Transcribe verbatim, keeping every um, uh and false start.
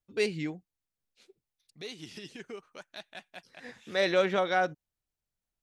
Berril. Berril. Melhor jogador